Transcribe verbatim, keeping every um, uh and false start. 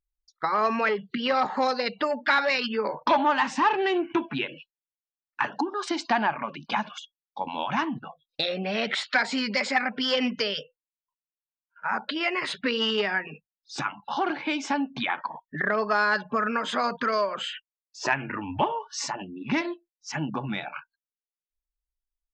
Como el piojo de tu cabello. Como la sarna en tu piel. Algunos están arrodillados, como orando. En éxtasis de serpiente. ¿A quién espían? San Jorge y Santiago. Rogad por nosotros. San Rumbó, San Miguel, San Gomer.